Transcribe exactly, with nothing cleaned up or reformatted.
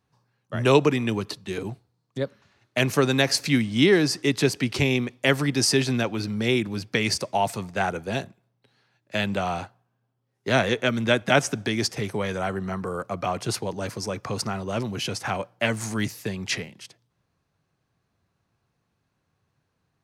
Right. Nobody knew what to do. Yep. And for the next few years, it just became every decision that was made was based off of that event. And uh, yeah, it, I mean, that that's the biggest takeaway that I remember about just what life was like post nine eleven was just how everything changed.